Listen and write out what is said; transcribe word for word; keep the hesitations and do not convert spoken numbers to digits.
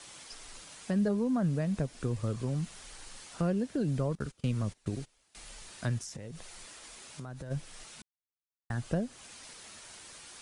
When the woman went up to her room, her little daughter came up too and said, "Mother, apple?"